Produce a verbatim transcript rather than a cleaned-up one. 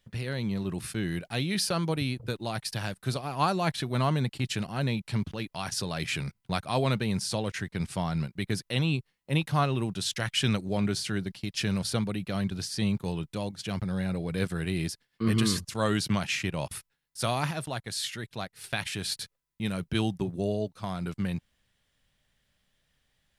preparing your little food, are you somebody that likes to have, because I, I like to, when I'm in the kitchen, I need complete isolation. Like I want to be in solitary confinement, because any any kind of little distraction that wanders through the kitchen, or somebody going to the sink, or the dogs jumping around, or whatever it is, mm-hmm. it just throws my shit off. So I have like a strict, like fascist, you know, build the wall kind of mentality.